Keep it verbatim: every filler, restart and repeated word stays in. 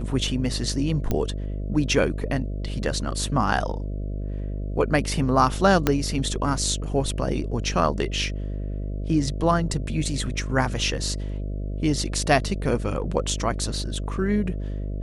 of which he misses the import. We joke, and he does not smile. What makes him laugh loudly seems to us horseplay or childish. He is blind to beauties which ravish us. He is ecstatic over what strikes us as crude.